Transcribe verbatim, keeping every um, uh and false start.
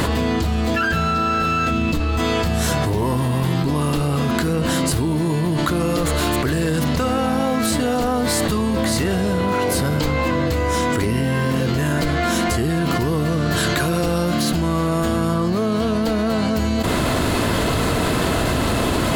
Облако звуков вплетался стук сердца. Время текло, как смола.